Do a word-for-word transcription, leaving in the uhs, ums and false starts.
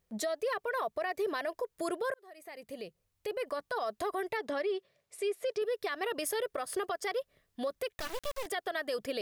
ଯଦି ଆପଣ ଅପରାଧୀମାନଙ୍କୁ ପୂର୍ବରୁ ଧରି ସାରିଥିଲେ, ତେବେ ଗତ ଅଧଘଣ୍ଟା ଧରି ସିସିଟିଭି କ୍ୟାମେରା ବିଷୟରେ ପ୍ରଶ୍ନ ପଚାରି ମୋତେ କାହିଁକି ନିର୍ଯାତନା ଦେଉଥିଲେ?